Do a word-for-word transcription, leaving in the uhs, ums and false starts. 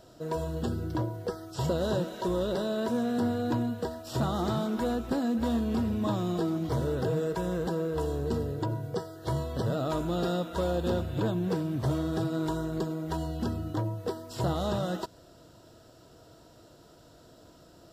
सत्वर सांगत जन्मांतर राम परब्रह्म